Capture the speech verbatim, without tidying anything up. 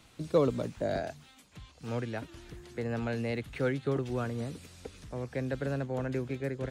But മോഡില്ല. പിന്നെ നമ്മൾ നേരെ കോഴിക്കോട് പോവുകയാണ് ഞാൻ. അവർക്ക് എൻ്റെ പേര് തന്നെ പോകണം. ഡ്യൂട്ടി കയറി കുറേ